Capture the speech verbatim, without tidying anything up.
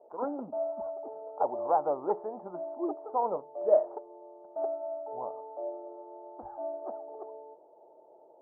Three. I would rather listen to the sweet song of death. What?